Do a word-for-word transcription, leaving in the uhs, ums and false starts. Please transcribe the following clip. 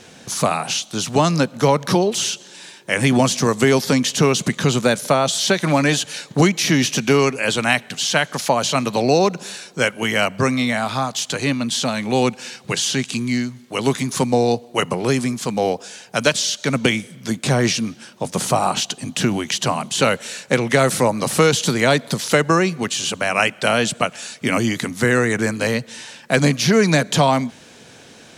fast. There's one that God calls, and he wants to reveal things to us because of that fast. The second one is we choose to do it as an act of sacrifice unto the Lord, that we are bringing our hearts to him and saying, Lord, we're seeking you, we're looking for more, we're believing for more. And that's going to be the occasion of the fast in two weeks' time. So it'll go from the first to the eighth of February, which is about eight days, but you know, you can vary it in there. And then during that time,